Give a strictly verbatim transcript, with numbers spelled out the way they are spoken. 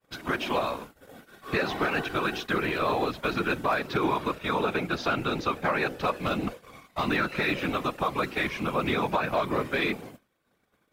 Critchlow. His Greenwich Village studio was visited by two of the few living descendants of Harriet Tubman on the occasion of the publication of a new biography.